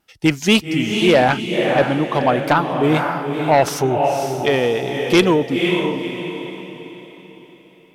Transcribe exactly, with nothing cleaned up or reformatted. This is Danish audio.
Det vigtige det er, at man nu kommer i gang med at få øh, genåbnet